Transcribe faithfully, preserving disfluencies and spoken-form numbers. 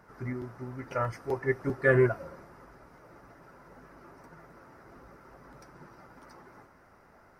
crew to be transported to Canada.